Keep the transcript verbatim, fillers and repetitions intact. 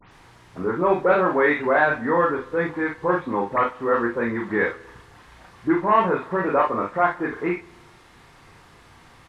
And there's no better way to add your distinctive personal touch to everything you give. DuPont has printed up an attractive eight